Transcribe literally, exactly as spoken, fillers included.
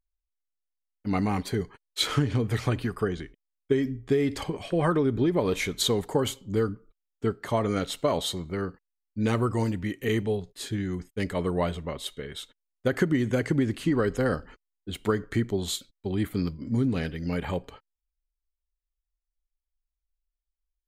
And my mom too. So, you know, they're like, you're crazy. They they wholeheartedly believe all that shit. So, of course, they're they're caught in that spell. So they're never going to be able to think otherwise about space. That could be that could be the key right there. Is break people's belief in the moon landing might help